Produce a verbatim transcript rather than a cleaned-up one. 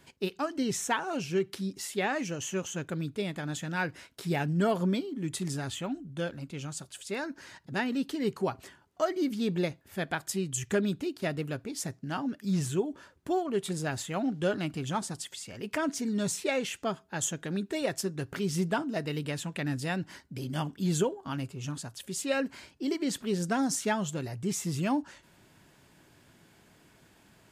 Et un des sages qui siège sur ce comité international qui a normé l'utilisation de l'intelligence artificielle, eh bien, il est québécois. Olivier Blais fait partie du comité qui a développé cette norme I S O pour l'utilisation de l'intelligence artificielle. Et quand il ne siège pas à ce comité à titre de président de la délégation canadienne des normes I S O en intelligence artificielle, il est vice-président en sciences de la décision.